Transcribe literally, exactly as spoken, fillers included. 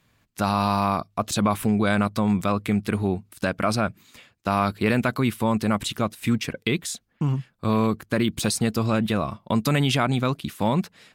ta, a třeba funguje na tom velkém trhu v té Praze, tak jeden takový fond je například Future X, mm. který přesně tohle dělá. On to není žádný velký fond,